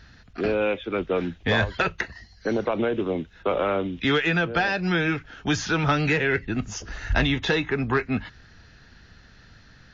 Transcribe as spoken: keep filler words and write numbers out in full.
Yeah, I should have done. Yeah. In a bad mood with him. But, um, you were in a yeah. bad mood with some Hungarians, and you've taken Britain...